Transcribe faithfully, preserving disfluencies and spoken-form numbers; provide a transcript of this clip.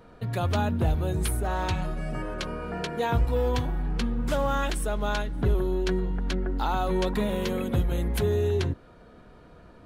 Kabadamansa Yako no answer man yo I walk in the mente